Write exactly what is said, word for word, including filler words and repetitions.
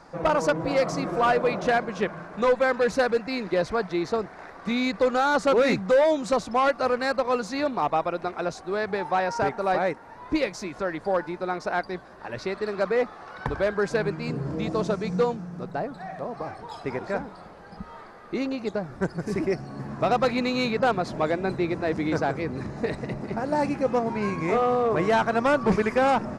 para sa P X C Flyweight Championship, November seventeenth. Guess what, Jason? Dito na sa Uy. Big Dome sa Smart Araneta Coliseum. Mapapanood ng alas nuwebe via satellite. P X C thirty-four dito lang sa Active. Alas siyete ng gabi, November seventeenth, dito sa Big Dome. Nood tayo. Oo ba? Ticket ka? Hihingi kita. Sige. Baka pag hiningi kita, mas magandang ticket na ibigay sa akin. Ah, lagi ka ba humihingi? Oh. Maya ka naman, bumili ka.